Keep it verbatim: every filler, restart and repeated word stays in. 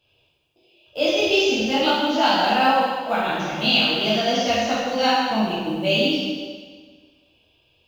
És difícil fer-la posar la raó quan el gener hauria de deixar-se podar com li convé ell.